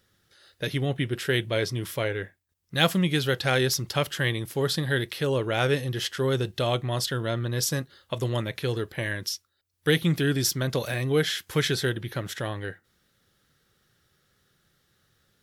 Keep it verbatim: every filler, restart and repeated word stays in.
that he won't be betrayed by his new fighter. Naofumi gives Ratallia some tough training, forcing her to kill a rabbit and destroy the dog monster reminiscent of the one that killed her parents. Breaking through this mental anguish pushes her to become stronger.